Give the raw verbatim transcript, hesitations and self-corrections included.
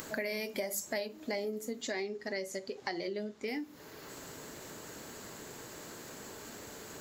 कडे gas पाईपलाईनचं joint करायसाठी आलेले होते.